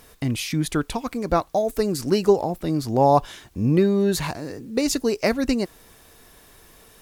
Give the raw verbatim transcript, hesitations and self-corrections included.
and Schuster, talking about all things legal, all things law, news, basically everything